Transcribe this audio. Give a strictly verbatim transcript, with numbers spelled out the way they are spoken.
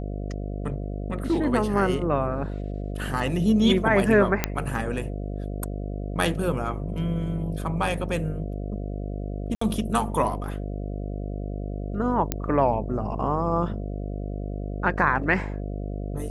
มันมันก็ถูกเอาไปใช้หายในที่นี้ผมหมายถึงแบบมันหายไปเลยใบเพิ่มแล้วอืมคำใบก็เป็นพี่ต้องคิดนอกกรอบอ่ะนอกกรอบเหรออากาศไหม